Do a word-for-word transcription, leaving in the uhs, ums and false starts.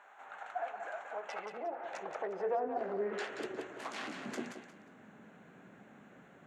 What do you do? You freeze it on you.